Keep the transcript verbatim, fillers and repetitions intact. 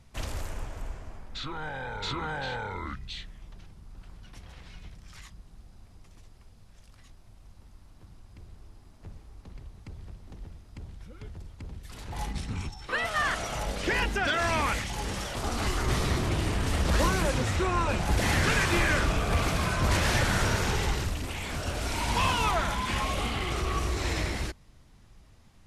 Charge! Charge! Cancer! They're on! Fire destroyed! Grenadier! More!